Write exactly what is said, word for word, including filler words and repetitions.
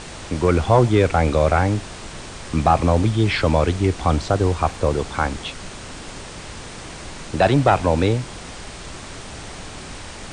گلهای رنگارنگ، برنامه شماره پانصد و هفتاد و پنج. در این برنامه